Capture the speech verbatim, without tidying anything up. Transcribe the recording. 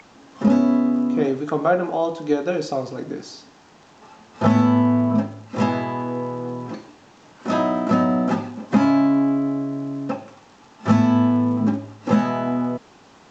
Okay, if we combine them all together, it sounds like this.